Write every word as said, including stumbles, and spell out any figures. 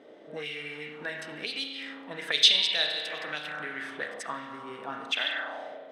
nineteen eighty, and if I change that, it automatically reflects on the on the chart.